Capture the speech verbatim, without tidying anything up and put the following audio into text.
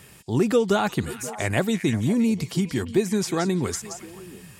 legal documents, and everything you need to keep your business running with